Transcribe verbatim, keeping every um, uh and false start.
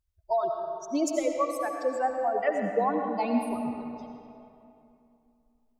all. These type of structures are called as bond line formation.